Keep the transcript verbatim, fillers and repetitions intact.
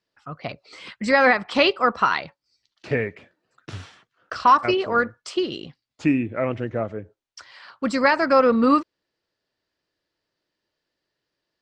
Okay. Would you rather have cake or pie? Cake. Coffee Absolutely. Or tea? Tea. I don't drink coffee. Would you rather go to a movie